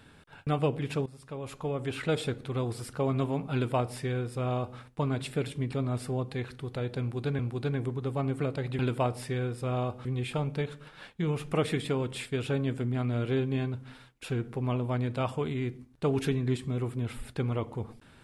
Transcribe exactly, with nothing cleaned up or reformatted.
Nowe oblicze uzyskała szkoła w Wierzchlewie, która uzyskała nową elewację za ponad ćwierć miliona złotych. Tutaj ten budynek, budynek wybudowany w latach elewację za dziewięćdziesiątych już prosił się o odświeżenie, wymianę rynien czy pomalowanie dachu i to uczyniliśmy również w tym roku.